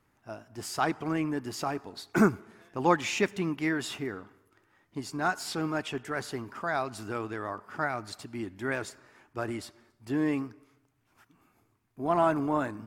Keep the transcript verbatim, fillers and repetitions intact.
uh, discipling the disciples. The Lord is shifting gears here. He's not so much addressing crowds, though there are crowds to be addressed, but he's doing one-on-one